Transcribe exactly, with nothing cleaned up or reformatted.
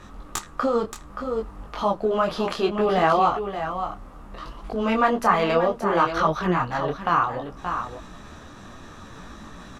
คือคือพอกูมาคิดคิดดูแล้วอ่ะดูแล้วอ่ะกูไม่มั่นใจเลยว่ากูรักเขาขนาดนั้นหรือเปล่า